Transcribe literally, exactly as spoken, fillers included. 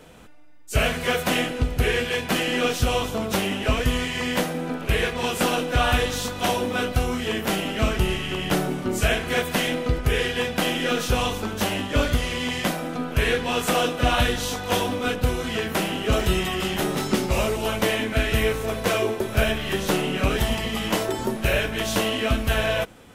Cerkewki byli osiochu dzioi, ryje pozota iszką metuje wioi. Cerkewki byli osiochu dzioi, ryje pozota iszką metuje wioi. Korłony meje fotał, her je dzioi, tebe sione.